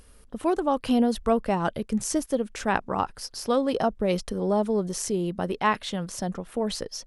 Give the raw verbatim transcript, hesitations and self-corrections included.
Before the volcanoes broke out, it consisted of trap rocks, slowly upraised to the level of the sea by the action of central forces.